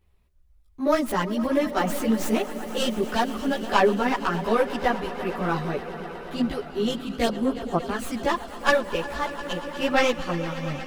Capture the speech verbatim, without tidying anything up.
মই জানিবলৈ পাইছিলো যে এই দোকানখনত কাৰোবাৰ আগৰ কিতাপ বিক্ৰী কৰা হয়, কিন্তু এই কিতাপবোৰ ফটা-চিটা আৰু দেখাত একেবাৰে ভাল নহয়।